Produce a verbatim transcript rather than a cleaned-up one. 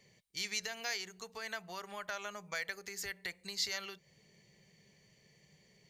ఈ విధంగా ఇరుక్కుపోయిన బోర్ మోటార్లను బయటకు తీసే టెక్నీషియన్లు